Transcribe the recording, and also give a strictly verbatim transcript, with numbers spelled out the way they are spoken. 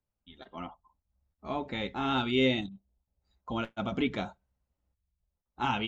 Y la conozco. Ok, ah, bien. Como la paprika. Ah,